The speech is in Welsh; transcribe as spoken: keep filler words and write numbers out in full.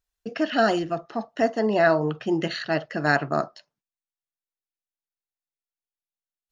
Sicrhau fod popeth yn iawn cyn dechrau'r cyfarfod.